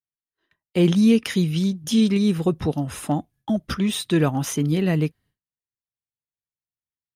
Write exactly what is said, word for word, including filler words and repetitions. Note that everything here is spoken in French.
Elle y écrivit dix livres pour enfants, en plus de leur enseigner la lecture.